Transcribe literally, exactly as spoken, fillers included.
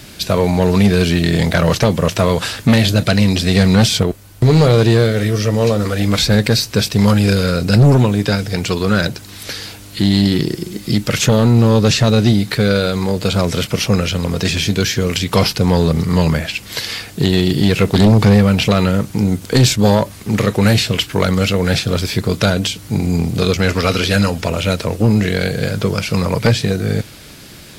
estàveu molt unides i encara ho esteu, però estàveu més dependents, diguem-ne, segur. M'agradaria agrair-vos molt a Anna Maria i Mercè aquest testimoni de, de normalitat que ens heu donat i, i per això no deixar de dir que moltes altres persones en la mateixa situació els hi costa molt, molt més i, i recollint el que deia abans l'Anna, és bo reconèixer els problemes, reconèixer les dificultats. De dos mesos vosaltres ja n'heu palesat alguns, ja, ja tu vas fer una alopècia,